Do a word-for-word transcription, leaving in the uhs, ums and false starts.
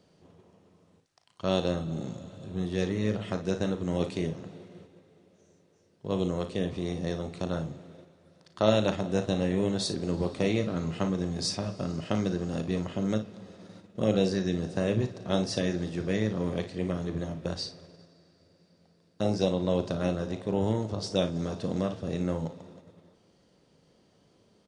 قال ابن جرير حدثنا ابن وكيع، وابن وكيع فيه أيضا كلام. قال حدثنا يونس بن بكير عن محمد بن إسحاق عن محمد بن أبي محمد مولى زيد بن ثابت عن سعيد بن جبير أو عكرمة عن ابن عباس. أنزل الله تعالى ذكره فاصدع بما تؤمر فإنه